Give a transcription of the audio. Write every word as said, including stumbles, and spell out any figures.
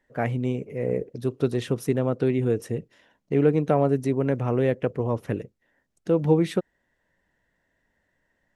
কাহিনী আহ, যুক্ত যেসব সিনেমা তৈরি হয়েছে, এগুলো কিন্তু আমাদের জীবনে ভালোই একটা প্রভাব ফেলে। তো ভবিষ্যৎ